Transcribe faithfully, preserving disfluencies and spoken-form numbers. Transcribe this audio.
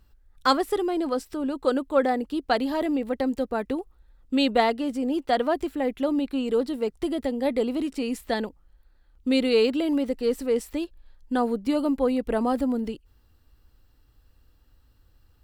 అవసరమైన వస్తువులు కొనుక్కోడానికి పరిహారం ఇవ్వటంతో పాటు, మీ బ్యాగేజీని తర్వాతి ఫ్లైట్లో మీకు ఈరోజు వ్యక్తిగతంగా డెలివరీ చేయిస్తాను. మీరు ఎయిర్లైన్ మీద కేసు వేస్తే, నా ఉద్యోగం పోయే ప్రమాదం ఉంది.